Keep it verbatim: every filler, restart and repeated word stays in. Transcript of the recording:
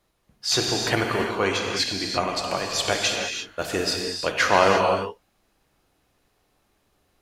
Simple chemical equations can be balanced by inspection, that is, by trial